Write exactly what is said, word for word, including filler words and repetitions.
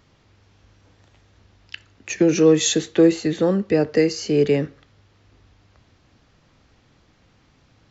чужой шестой сезон пятая серия